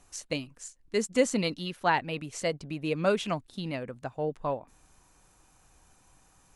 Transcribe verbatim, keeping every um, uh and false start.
Sphinx. This dissonant E-flat may be said to be the emotional keynote of the whole poem.